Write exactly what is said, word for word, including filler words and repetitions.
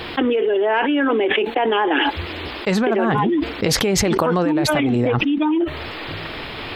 A mi horario no me afecta nada. Es verdad, ¿eh? Es que es el colmo de la estabilidad.